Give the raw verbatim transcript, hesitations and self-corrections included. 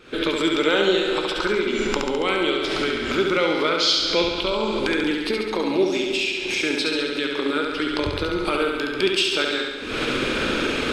To wybranie odkryli, powołanie odkryli. Wybrał was po to, by nie tylko mówić w święceniach diakonatu i potem, ale by być tak jak